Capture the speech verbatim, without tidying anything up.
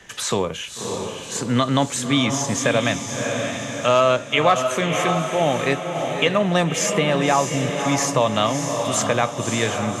pessoas. Não, não percebi isso, sinceramente. Uh, eu acho que foi um filme bom. Eu, eu não me lembro se tem ali algum twist ou não. Tu se calhar poderias me